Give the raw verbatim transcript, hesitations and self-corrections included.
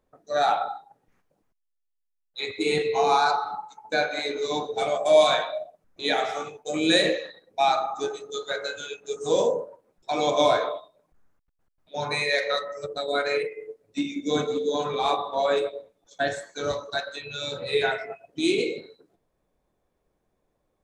এতে বাত ইত্যাদি রোগ ভালো হয়, এই আসন করলে বাতজনিত ব্যথাজনিত রোগ ভালো হয়, মনের একাগ্রতা বাড়ে, দীর্ঘ জীবন লাভ হয়। স্বাস্থ্য রক্ষার জন্য এই আসনটি